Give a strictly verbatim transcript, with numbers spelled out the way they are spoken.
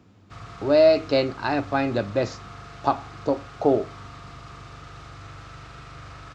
where can I find the best Pak Thong Ko